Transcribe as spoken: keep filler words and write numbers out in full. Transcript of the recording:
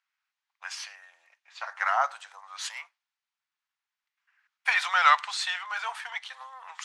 esse, esse agrado, digamos assim. Fez o melhor possível, mas é um filme que não,